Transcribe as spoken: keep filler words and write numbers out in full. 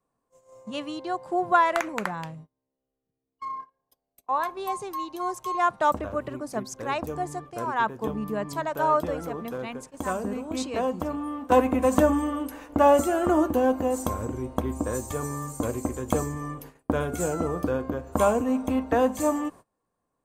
ये वीडियो खूब वायरल हो रहा है। और भी ऐसे वीडियोस के लिए आप टॉप रिपोर्टर को सब्सक्राइब कर सकते हैं। और आपको वीडियो अच्छा लगा हो तो इसे अपने फ्रेंड्स के साथ जरूर शेयर कीजिए।